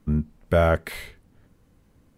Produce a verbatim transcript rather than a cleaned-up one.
back